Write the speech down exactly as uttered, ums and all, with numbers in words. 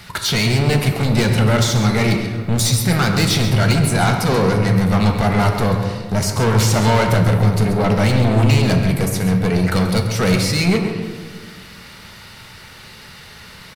blockchain, che quindi attraverso magari un sistema decentralizzato, ne avevamo parlato la scorsa volta per quanto riguarda Immuni, l'applicazione per il contact tracing,